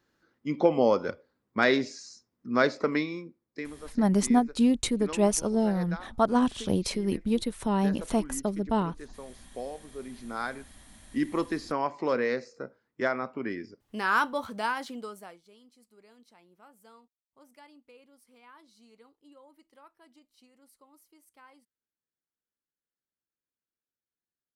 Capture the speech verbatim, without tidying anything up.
Incomoda, mas nós também temos a Treatment is not certeza due to que the não dress vamos alone, arredar but largely to the beautifying dessa effects of política the de bath. proteção aos povos originários e proteção à floresta e à natureza. Na abordagem dos agentes durante a invasão, os garimpeiros reagiram e houve troca de tiros com os fiscais